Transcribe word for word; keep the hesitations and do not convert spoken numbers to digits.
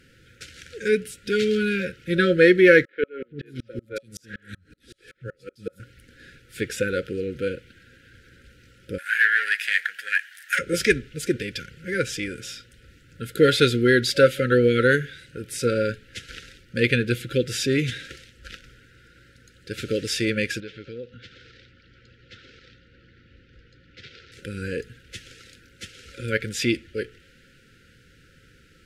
It's doing it. You know, maybe I could have done that to fix that up a little bit. But I really can't complain. Let's get let's get daytime. I gotta see this. Of course, there's weird stuff underwater that's uh, making it difficult to see. Difficult to see makes it difficult. But oh, I can see. Wait.